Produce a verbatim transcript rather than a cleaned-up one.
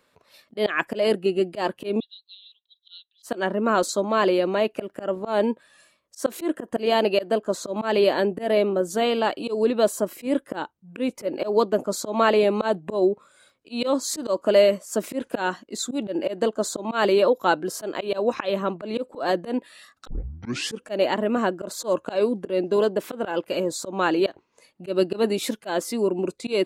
dhinaca kale ergeyga gaarka ee midowga Yurub san arrimaha Soomaaliya Michael Caravan safiirka Talyaaniga ee dalka Soomaaliya Andre Mazzella iyo waliba safiirka Britain ee wadanka Soomaaliya Matt Bow iyo sidoo kale safiirka Sweden ee dalka Soomaaliya u qaabilsan ayaa waxa ay hambalyo ku aadan shirkan arrimaha garsoorka ay u direen dawladda federaalka ee Soomaaliya gabagabadii shirkaasi warmurtiyeed